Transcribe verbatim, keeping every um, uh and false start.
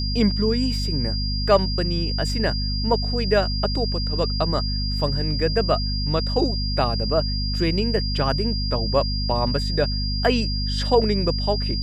ꯏꯝꯄ꯭ꯂꯣꯌꯤꯁꯤꯡꯅ company ꯑꯁꯤꯅ ꯃꯈꯣꯏꯗ ꯑꯇꯣꯞꯄ ꯊꯕꯛ ꯑꯃ ꯐꯪꯍꯟꯒꯗꯕ ꯃꯊꯧ ꯇꯥꯗꯕ ꯇ꯭ꯔꯦꯅꯤꯡꯗ ꯆꯥꯗꯤꯡ ꯇꯧꯕ ꯄꯥꯝꯕꯁꯤꯗ ꯑꯩ ꯁꯥꯎꯅꯤꯡꯕ ꯐꯥꯎꯈꯤ ꯫